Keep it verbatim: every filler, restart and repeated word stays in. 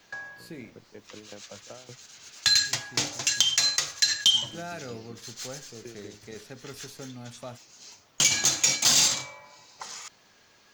Sí, porque podría pasar. sí, sí, sí, sí. Claro, por Y supuesto sí, que, que ese proceso no es fácil.